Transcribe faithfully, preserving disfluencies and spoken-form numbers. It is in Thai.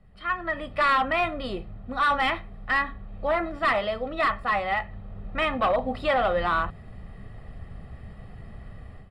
ช่างนาฬิกาแม่งดิมึงเอาไหมอ่ะกูให้มึงใส่เลยกูไม่อยากใส่แล้วแม่งบอกว่ากูเครียดตลอดเวลา